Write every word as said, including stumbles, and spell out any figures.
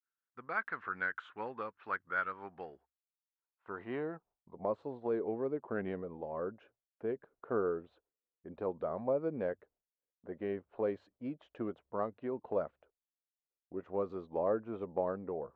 The back of her neck swelled up like that of a bull. For here, the muscles lay over the cranium in large, thick curves until down by the neck they gave place each to its bronchial cleft, which was as large as a barn door.